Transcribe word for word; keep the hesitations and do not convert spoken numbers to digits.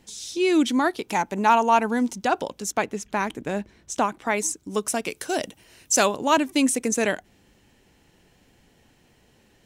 huge market cap and not a lot of room to double, despite this fact that the stock price looks like it could. So a lot of things to consider.